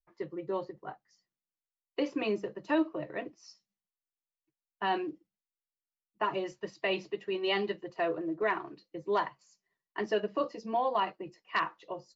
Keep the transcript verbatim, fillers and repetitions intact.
actively dorsiflex. This means that the toe clearance, um, that is the space between the end of the toe and the ground, is less. And so the foot is more likely to catch or